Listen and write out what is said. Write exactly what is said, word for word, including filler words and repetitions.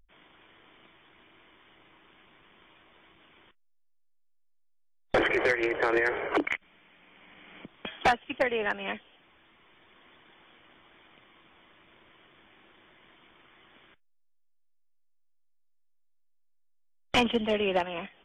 Rescue thirty-eight on the air. Rescue thirty-eight on the air. Engine thirty-eight on the air.